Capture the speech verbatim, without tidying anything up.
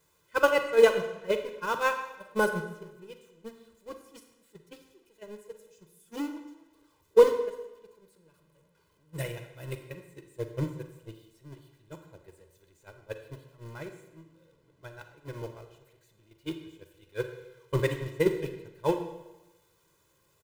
Kabarett soll ja unterhalten, aber auch mal so ein bisschen wehtun. Wo ziehst du für dich die Grenze zwischen Zumutung und das Publikum zum Lachen bringen? Naja, meine Grenze ist ja grundsätzlich ziemlich locker gesetzt, würde ich sagen, weil ich mich am meisten mit meiner eigenen moralischen Flexibilität beschäftige. Und wenn ich mich selbst durch den Kakao